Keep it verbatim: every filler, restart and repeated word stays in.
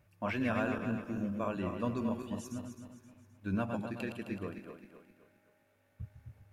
En général, nous pouvons parler d'endomorphisme de n'importe quelle catégorie.